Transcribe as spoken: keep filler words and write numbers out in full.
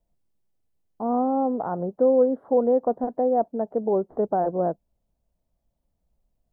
আম, আমি তো ওই ফোনের কথাটাই আপনাকে বলতে পারবো।